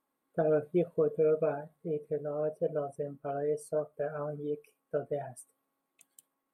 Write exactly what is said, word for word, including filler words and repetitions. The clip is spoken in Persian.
طراحی خودرو و اطلاعات لازم برای ساخت آن یک داده است.